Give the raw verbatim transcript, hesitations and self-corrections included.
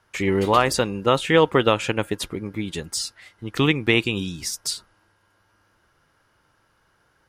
The country relies on industrial production of its ingredients, including baking yeasts.